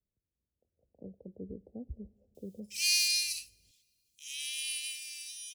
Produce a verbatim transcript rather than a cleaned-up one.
Сколько будет? Два плюс четыре.